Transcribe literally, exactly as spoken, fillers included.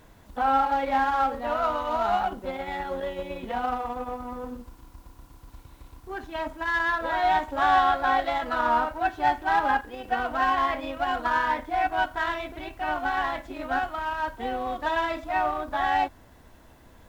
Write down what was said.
стояв білий льон. Пущеслава, слава Лена, Пущеслава приговаривала, чего-то и приковачивала, ты удайся, удайся.